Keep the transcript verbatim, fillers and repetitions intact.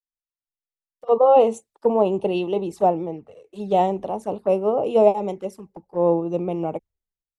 Todo es como increíble visualmente, y ya entras al juego, y obviamente es un poco de menor